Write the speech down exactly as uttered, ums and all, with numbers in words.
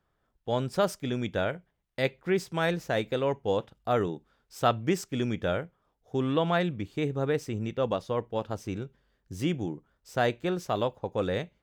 পঞ্চাছ কিলোমিটাৰ একত্ৰিছ মাইল চাইকেলৰ পথ আৰু ছাব্বিছ কিলোমিটাৰ ষোল্ল মাইল বিশেষভাৱে চিহ্নিত বাছৰ পথ আছিল যিবোৰ চাইকেল চালকসকলে